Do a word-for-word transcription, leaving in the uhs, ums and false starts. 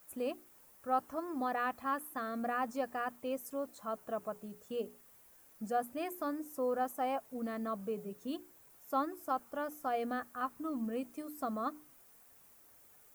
उसले प्रथम मराठा साम्राज्यका तेस्रो छत्रपति थिए, जसले सन् सोह्र सय उनानब्बेदेखि सन् सत्र सयमा आफ्नो मृत्युसम्म